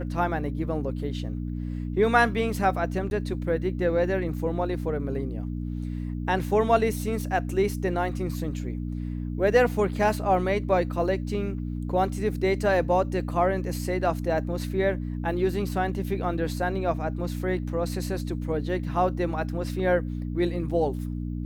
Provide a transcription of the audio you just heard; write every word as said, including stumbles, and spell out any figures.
time and a given location. Human beings have attempted to predict the weather informally for a millennia, and formally since at least the nineteenth century. Weather forecasts are made by collecting quantitative data about the current state of the atmosphere and using scientific understanding of atmospheric processes to project how the atmosphere will evolve.